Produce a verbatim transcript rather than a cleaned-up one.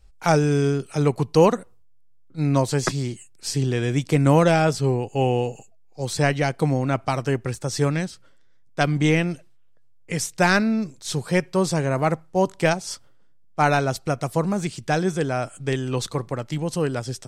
al, al locutor, no sé si, si le dediquen horas o, o, o sea ya como una parte de prestaciones. También están sujetos a grabar podcasts para las plataformas digitales de, la, de los corporativos o de las estaciones